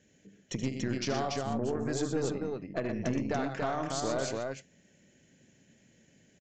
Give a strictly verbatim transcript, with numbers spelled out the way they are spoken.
To get, get your jobs, jobs more visibility, visibility at Indeed dot com slash